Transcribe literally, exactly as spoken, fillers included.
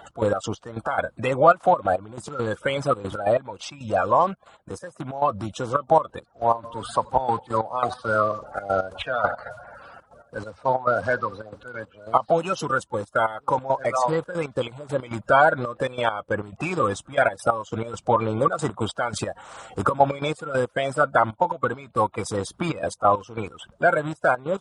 pueda sustentar. De igual forma, el ministro de Defensa de Israel, Moshe Yaalon, desestimó dichos reportes. I want to support your answer, uh, Chuck. As a former head of the intelligence. Apoyo su respuesta. Como ex jefe de inteligencia militar, no tenía permitido espiar a Estados Unidos por ninguna circunstancia. Y como ministro de Defensa, tampoco permito que se espíe a Estados Unidos. La revista New